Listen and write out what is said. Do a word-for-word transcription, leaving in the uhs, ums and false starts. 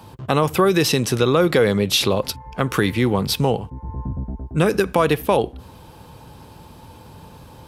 and I'll throw this into the logo image slot and preview once more. Note that by default,